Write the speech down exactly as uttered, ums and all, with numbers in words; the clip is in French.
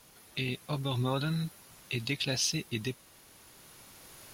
Et Obermörden est déclassé et dépeuplé.